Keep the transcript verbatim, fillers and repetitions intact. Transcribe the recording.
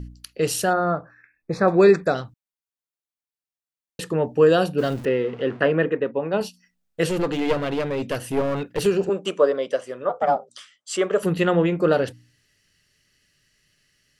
esa, esa vuelta como puedas durante el timer que te pongas. Eso es lo que yo llamaría meditación. Eso es un tipo de meditación, ¿no? Para, siempre funciona muy bien con la respiración.